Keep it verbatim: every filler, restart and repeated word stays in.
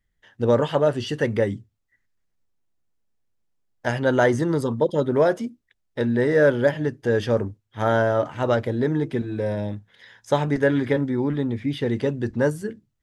نبقى نروحها بقى في الشتاء الجاي. احنا اللي عايزين نظبطها دلوقتي اللي هي رحلة شرم. ه- هبقى اكلم لك ال- صاحبي ده اللي كان بيقول ان في شركات بتنزل